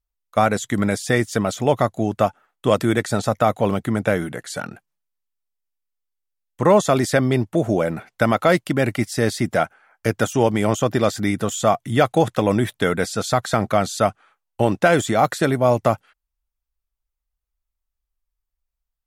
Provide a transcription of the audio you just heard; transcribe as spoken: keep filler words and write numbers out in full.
kahdeskymmenesseitsemäs lokakuuta tuhatyhdeksänsataakolmekymmentäyhdeksän. Proosallisemmin puhuen tämä kaikki merkitsee sitä, että Suomi on sotilasliitossa ja kohtalon yhteydessä Saksan kanssa, on täysi akselivalta